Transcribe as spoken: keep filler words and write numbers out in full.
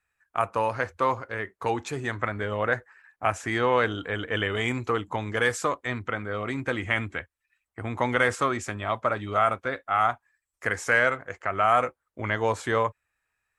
a todos estos eh, coaches y emprendedores ha sido el, el, el evento, el Congreso Emprendedor Inteligente, que es un congreso diseñado para ayudarte a crecer, escalar un negocio